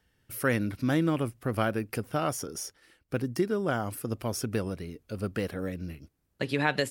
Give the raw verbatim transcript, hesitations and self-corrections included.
friend may not have provided catharsis, but it did allow for the possibility of a better ending. Like, you have this